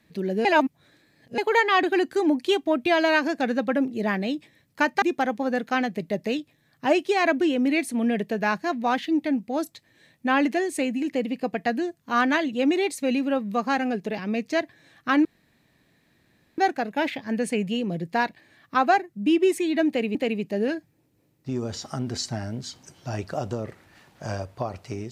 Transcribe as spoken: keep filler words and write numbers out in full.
வளைகுடா நாடுகளுக்கு முக்கிய போட்டியாளராக கருதப்படும் ஈரானை கத்தார் பரப்புவதற்கான திட்டத்தை ஐக்கிய அரபு எமிரேட்ஸ் முன்னெடுத்ததாக வாஷிங்டன் போஸ்ட் நாளிதழ் செய்தியில் தெரிவிக்கப்பட்டது. ஆனால் எமிரேட்ஸ் வெளியுறவு விவகாரங்கள் துறை அமைச்சர் அன்வர் கர்காஷ் அந்த செய்தியை மறுத்தார். அவர் பிபிசியிடம் தெரிவி தெரிவித்தது The U S understands, like other uh, parties